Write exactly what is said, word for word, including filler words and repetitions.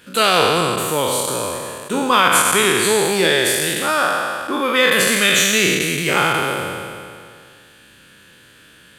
Doch, du magst Bill so, wie er ist, nicht wahr? Du bewertest die Menschen nicht wie die anderen.